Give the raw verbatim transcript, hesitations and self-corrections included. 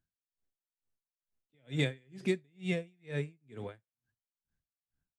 Yeah, yeah, he's get yeah, yeah, he can get away.